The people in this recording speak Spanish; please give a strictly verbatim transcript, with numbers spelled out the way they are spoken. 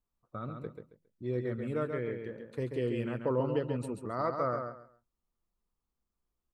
bastante. Y de que mira que, que, que viene a Colombia con su plata